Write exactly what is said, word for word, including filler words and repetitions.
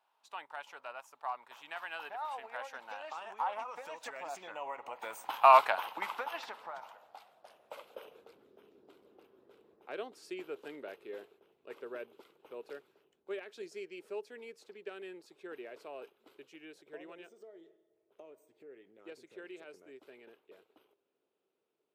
Just throwing pressure, though, that's the problem, because you never know the difference no, between pressure and that. I, I have a filter, I just need to know where to put this. Oh, okay. We finished the pressure. I don't see the thing back here, like the red filter. Wait, actually, Z, the filter needs to be done in security. I saw it. Did you do a security oh, one yet? This is already... Oh, it's security. No, yeah, security has the thing in it, yeah.